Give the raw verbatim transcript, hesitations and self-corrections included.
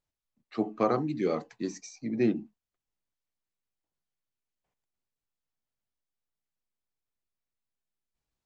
Çok param gidiyor artık. Eskisi gibi değil.